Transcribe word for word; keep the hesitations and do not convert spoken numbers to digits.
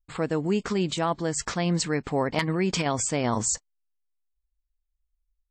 for the weekly jobless claims report and retail sales.